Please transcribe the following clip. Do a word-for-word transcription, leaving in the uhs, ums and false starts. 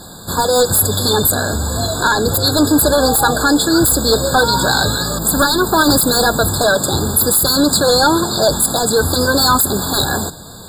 headaches to cancer. Um, it's even considered in some countries to be a party drug. So rhinophorm is made up of keratin. It's the same material it's as your fingernails and hair.